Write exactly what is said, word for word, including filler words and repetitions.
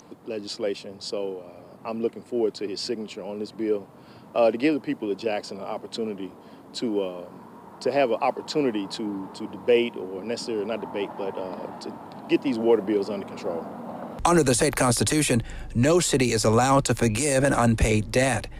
legislation. So uh, I'm looking forward to his signature on this bill uh, to give the people of Jackson an opportunity to uh, to have an opportunity to to debate, or necessarily not debate, but uh, to get these water bills under control. Under the state constitution, no city is allowed to forgive an unpaid debt.